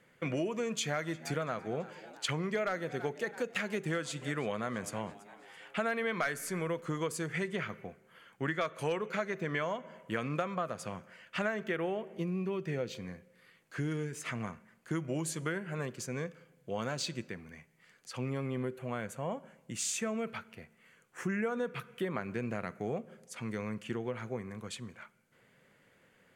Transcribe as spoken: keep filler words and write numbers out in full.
모든 죄악이 드러나고 정결하게 되고 깨끗하게 되어지기를 원하면서 하나님의 말씀으로 그것을 회개하고 우리가 거룩하게 되며 연단받아서 하나님께로 인도되어지는 그 상황, 그 모습을 하나님께서는 원하시기 때문에 성령님을 통하여서 이 시험을 받게, 훈련을 받게 만든다라고 성경은 기록을 하고 있는 것입니다.